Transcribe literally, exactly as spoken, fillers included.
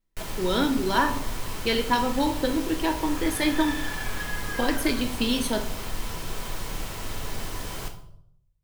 atuando lá, e ele estava voltando para o que ia acontecer. Então pode ser difícil